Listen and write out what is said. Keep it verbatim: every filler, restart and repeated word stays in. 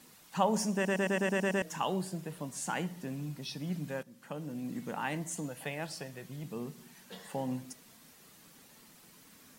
Tausende, Tausende von Seiten geschrieben werden können über einzelne Verse in der Bibel von